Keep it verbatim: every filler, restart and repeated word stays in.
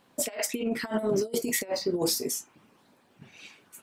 selbst lieben kann und so richtig selbstbewusst ist.